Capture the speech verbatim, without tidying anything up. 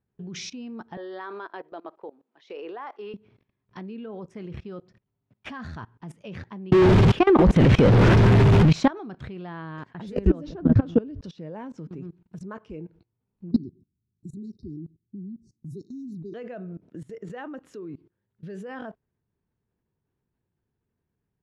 גיבושים על למה את במקום. השאלה היא, אני לא רוצה לחיות ככה, אז איך אני כן רוצה לחיות? ושם מתחילה השאלות. אז זה שאת בכלל שואלת את השאלה הזאת, אז מה כן? אז מה כן? רגע, זה המצוי, וזה הרצון.